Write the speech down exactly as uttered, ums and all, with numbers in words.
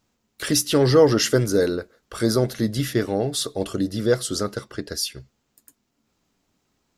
Christian-Georges Schwentzel présente les différences entre les diverses interprétations.